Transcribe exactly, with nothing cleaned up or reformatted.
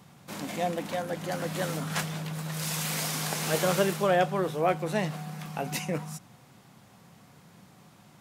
Aquí anda, aquí anda, aquí anda, aquí anda. Ahí te va a salir por allá por los sobacos, eh. Al tiro.